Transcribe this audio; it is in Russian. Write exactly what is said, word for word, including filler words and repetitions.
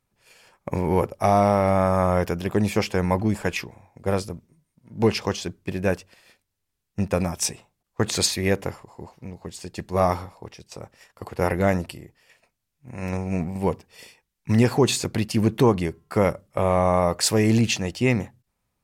Вот. А это далеко не все, что я могу и хочу. Гораздо больше хочется передать интонаций. Хочется света, хочется тепла, хочется какой-то органики. Вот. Мне хочется прийти в итоге к, к своей личной теме,